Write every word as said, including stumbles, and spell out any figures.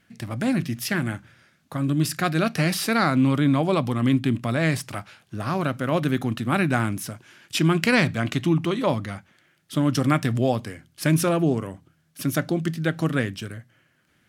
Te va bene, Tiziana? Quando mi scade la tessera non rinnovo l'abbonamento in palestra. Laura però deve continuare danza. Ci mancherebbe anche tu il tuo yoga. Sono giornate vuote, senza lavoro, senza compiti da correggere.